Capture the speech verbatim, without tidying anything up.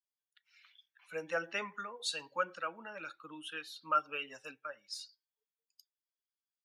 Frente al templo se encuentra una de las cruces más bellas del país.